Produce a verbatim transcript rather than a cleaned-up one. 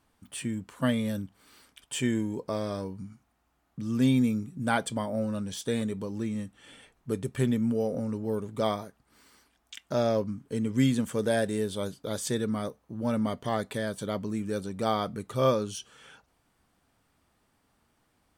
to praying, to um, leaning not to my own understanding, but leaning, but depending more on the Word of God. Um, and the reason for that is, I, I said in my one of my podcasts that I believe there's a God because